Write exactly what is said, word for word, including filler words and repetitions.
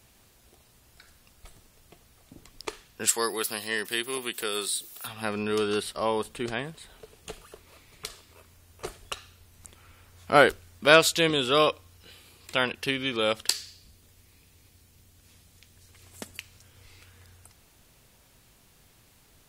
Just work with me here, people, because I'm having to do this all with two hands. Alright, valve stem is up. Turn it to the left.